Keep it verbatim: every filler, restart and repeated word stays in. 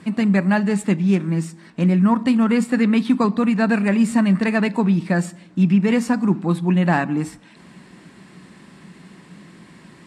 Invernal de este viernes, en el norte y noreste de México, autoridades realizan entrega de cobijas y víveres a grupos vulnerables.